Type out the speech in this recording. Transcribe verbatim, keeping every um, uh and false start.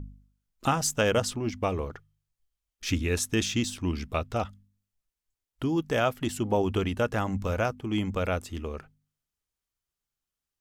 Asta era slujba lor. Și este și slujba ta. Tu te afli sub autoritatea împăratului împăraților.